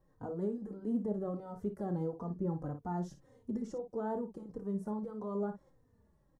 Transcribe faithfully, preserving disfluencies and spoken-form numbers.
Além de líder da União Africana, é o campeão para a paz e deixou claro que a intervenção de Angola